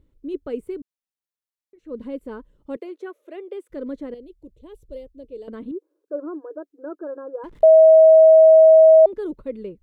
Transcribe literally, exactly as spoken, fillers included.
मी पैसे शोधायचा हॉटेलच्या फ्रंट डेस्क कर्मचाऱ्यांनी कुठलाच प्रयत्न केला नाही तेव्हा मदत न करणाऱ्या उखडले.